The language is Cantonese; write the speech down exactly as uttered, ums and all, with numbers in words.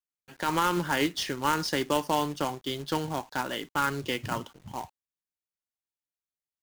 咁啱喺荃灣四波坊撞見中學隔離班嘅舊同學。